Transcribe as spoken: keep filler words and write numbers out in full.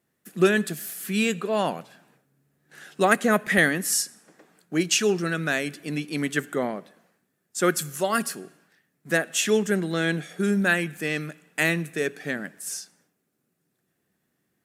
learn to fear God. Like our parents, we children are made in the image of God. So it's vital that children learn who made them and their parents.